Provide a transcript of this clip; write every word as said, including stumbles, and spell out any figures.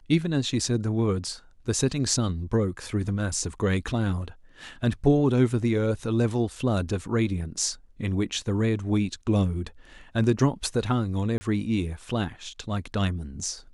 Even as she said the words, the setting sun broke through the mass of grey cloud, and poured over the earth a level flood of radiance, in which the red wheat glowed, and the drops that hung on every ear flashed like diamonds.